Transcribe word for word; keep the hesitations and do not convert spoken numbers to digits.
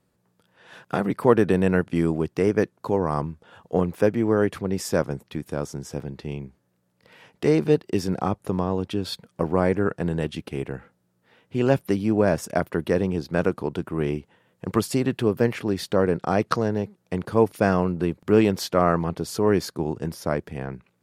I recorded an interview with David Coram on February twenty-seventh, two thousand seventeen. David is an ophthalmologist, a writer, and an educator. He left the U S after getting his medical degree and proceeded to eventually start an eye clinic and co-found the Brilliant Star Montessori School in Saipan.